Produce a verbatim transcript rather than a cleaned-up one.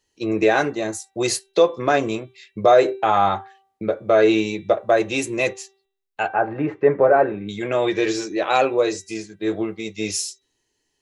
in the Andes, we stopped mining by uh, by, by by this net, at least temporarily. You know, there's always this. There will be this